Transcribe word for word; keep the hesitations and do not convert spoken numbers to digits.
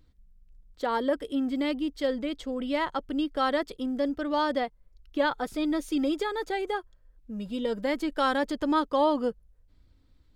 चालक इंजनै गी चलदे छोड़ियै अपनी कारा च इंधन भरोआ दा ऐ। क्या असें नस्सी नेईं जाना चाहिदा? मिगी लगदा ऐ जे कारा च धमाका होग।